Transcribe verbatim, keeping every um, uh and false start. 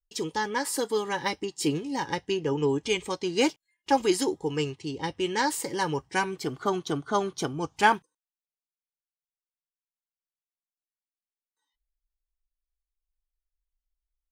chúng ta nát server ra i pê chính là i pê đấu nối trên FortiGate. Trong ví dụ của mình thì i pê nát sẽ là một trăm chấm không chấm không chấm một trăm.